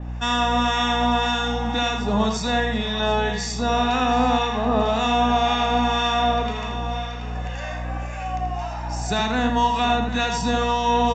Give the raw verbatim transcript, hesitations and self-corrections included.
از حسینش سر سر مقدس